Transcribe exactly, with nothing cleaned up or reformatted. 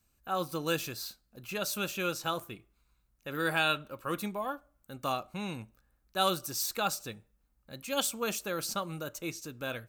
That was delicious. I just wish it was healthy. Have you ever had a protein bar and thought, hmm, that was disgusting. I just wish there was something that tasted better.